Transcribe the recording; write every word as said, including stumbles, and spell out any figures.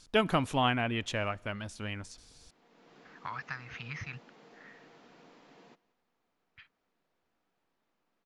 Don't come flying out of your chair like that, Mister Venus. Oh, está difícil.